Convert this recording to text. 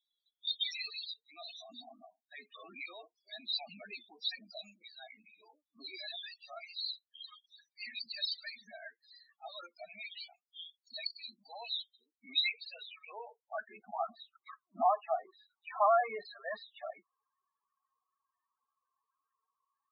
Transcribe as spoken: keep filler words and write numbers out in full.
No, no, no, no. I told you, when somebody puts a gun behind you, do you have a choice? It is just like that. Our conviction, like a ghost, makes us do what we want. No choice. Choice, less choice.